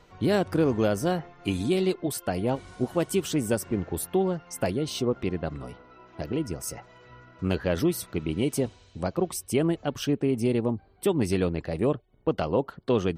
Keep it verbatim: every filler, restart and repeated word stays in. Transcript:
Я открыл глаза и еле устоял, ухватившись за спинку стула, стоящего передо мной. Огляделся. Нахожусь в кабинете, вокруг стены, обшитые деревом, темно-зеленый ковер, потолок тоже